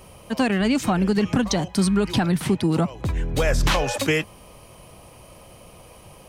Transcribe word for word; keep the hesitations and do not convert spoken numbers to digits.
radiofonico del progetto Sblocchiamo il futuro. West Coast, bitch.